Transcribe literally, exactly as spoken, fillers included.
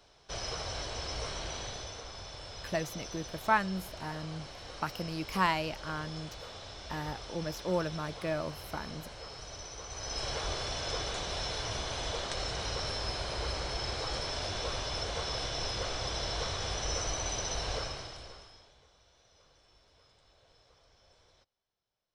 Close-knit group of friends um, back in the U K, and uh, almost all of my girlfriends.